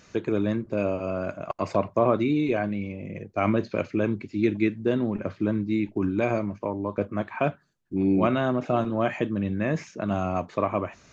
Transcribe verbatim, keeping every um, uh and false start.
الفكرة اللي انت اثرتها دي يعني اتعملت في افلام كتير جدا، والافلام دي كلها ما شاء الله كانت ناجحة. مم. وانا مثلا واحد من الناس، انا بصراحة بحب